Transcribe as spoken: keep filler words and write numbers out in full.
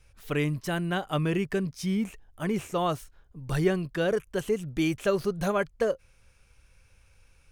फ्रेंचांना American चीज आणि sauce भयंकर तसेच बेचवसुद्धा वाटतं.